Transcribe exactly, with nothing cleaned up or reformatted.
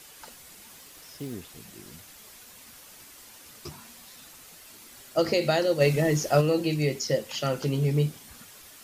Seriously, dude. Okay, by the way, guys, I'm gonna give you a tip. Sean, can you hear me?